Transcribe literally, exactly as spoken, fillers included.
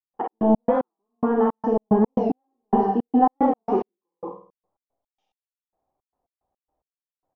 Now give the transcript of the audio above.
Malasia, Indonesia, las islas del Pacífico.